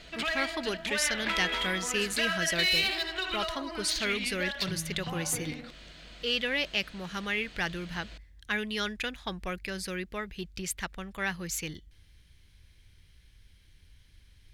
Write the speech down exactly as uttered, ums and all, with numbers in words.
ওঠৰশ বত্ৰিছ চনত ডাক্তৰ জে জে হজৰ্টে প্ৰথম কুষ্ঠৰোগ জৰীপ অনুষ্ঠিত কৰিছিল। এইদৰে এক মহামাৰীৰ প্ৰাদুৰ্ভাৱ আৰু নিয়ন্ত্ৰণ সম্পৰ্কীয় জৰীপৰ ভিত্তি স্থাপন কৰা হৈছিল।